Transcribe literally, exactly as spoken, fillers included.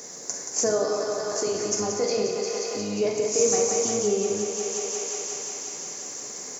So, so if it's my turn, eh, you have to play my cooking game.